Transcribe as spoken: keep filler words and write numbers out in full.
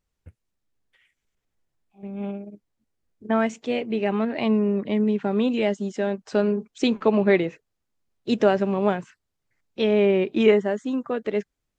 Mm, No, es que, digamos, en, en mi familia sí son, son cinco mujeres y todas son mamás. Eh, y de esas cinco, tres